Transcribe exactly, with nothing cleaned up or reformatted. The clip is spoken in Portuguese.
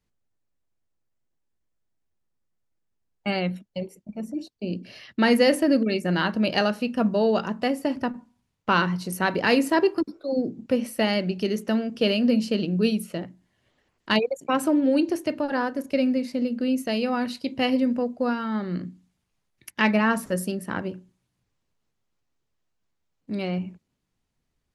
É, Friends tem que assistir. Mas essa do Grey's Anatomy, ela fica boa até certa parte, sabe? Aí sabe quando tu percebe que eles estão querendo encher linguiça? Aí eles passam muitas temporadas querendo encher linguiça, aí eu acho que perde um pouco a, a graça, assim, sabe? É.